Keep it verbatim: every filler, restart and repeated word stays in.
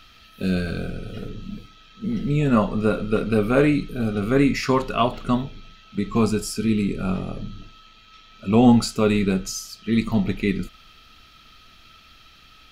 uh, you know, the the, the very uh, the very short outcome, because it's really uh, a long study that's really complicated.